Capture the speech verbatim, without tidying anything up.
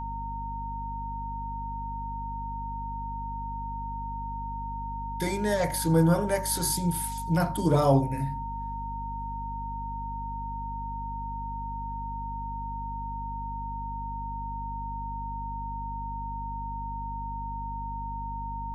Tem nexo, mas não é um nexo assim f- natural, né?